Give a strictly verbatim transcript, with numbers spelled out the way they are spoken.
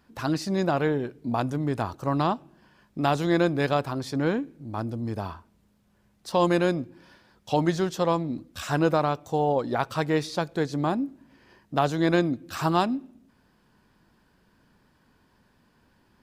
당신이 나를 만듭니다. 그러나 나중에는 내가 당신을 만듭니다. 처음에는 거미줄처럼 가느다랗고 약하게 시작되지만 나중에는 강한